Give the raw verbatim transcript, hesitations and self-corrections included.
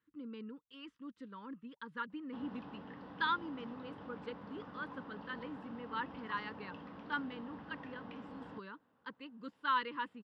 ਨੇ ਮੈਨੂੰ ਇਸ ਨੂੰ ਚਲਾਉਣ ਦੀ ਆਜ਼ਾਦੀ ਨਹੀਂ ਦਿੱਤੀ ਤਾਂ ਵੀ ਮੈਨੂੰ ਇਸ ਪ੍ਰੋਜੈਕਟ ਦੀ ਅਸਫਲਤਾ ਲਈ ਜ਼ਿੰਮੇਵਾਰ ਠਹਿਰਾਇਆ ਗਿਆ ਤਾਂ ਮੈਨੂੰ ਘਟੀਆ ਮਹਿਸੂਸ ਹੋਇਆ ਅਤੇ ਗੁੱਸਾ ਆ ਰਿਹਾ ਸੀ।